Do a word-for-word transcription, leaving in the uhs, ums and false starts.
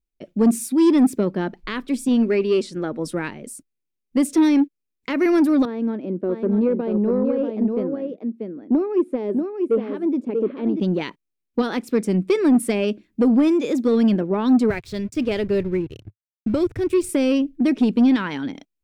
when Sweden spoke up after seeing radiation levels rise. This time, everyone's relying on info from nearby Norway and Norway and Finland. Norway says Norway they haven't detected anything yet, while experts in Finland say the wind is blowing in the wrong direction to get a good reading. Both countries say they're keeping an eye on it.